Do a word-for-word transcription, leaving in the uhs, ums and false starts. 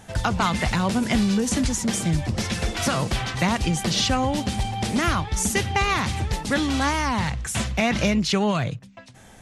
about the album and listen to some samples. So that is the show. Now sit back, relax, and enjoy.